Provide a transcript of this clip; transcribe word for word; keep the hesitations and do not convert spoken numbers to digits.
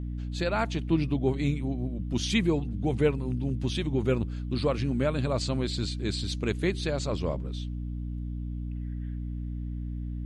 será a atitude do o possível governo, de um possível governo do Jorginho Mello em relação a esses, esses prefeitos e a essas obras?